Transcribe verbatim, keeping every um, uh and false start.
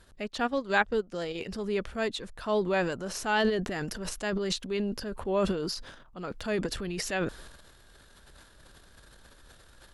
They travelled rapidly until the approach of cold weather decided them to establish winter quarters on October twenty-seventh.